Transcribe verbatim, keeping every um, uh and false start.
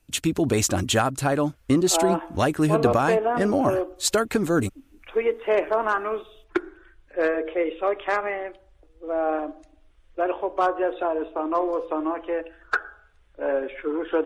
people based on job title, industry, likelihood to buy, and more. Start converting. توی تهران هنوز کیس‌ها کمه و ولی خب بعضی از شهرستان‌ها و استان‌ها که شروع شد